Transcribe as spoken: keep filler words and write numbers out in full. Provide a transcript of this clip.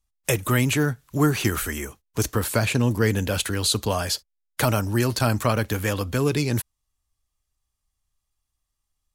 At Grainger, we're here for you with professional-grade industrial supplies. Count on real-time product availability and